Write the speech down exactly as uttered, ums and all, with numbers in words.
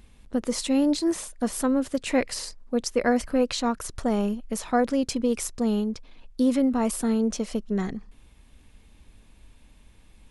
But the strangeness of some of the tricks which the earthquake shocks play is hardly to be explained even by scientific men.